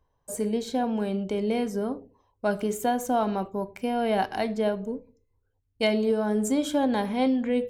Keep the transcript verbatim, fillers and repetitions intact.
Wasilisha mwendelezo wa kisasa wa mapokeo ya ajabu yaliyoanzishwa na Heinrich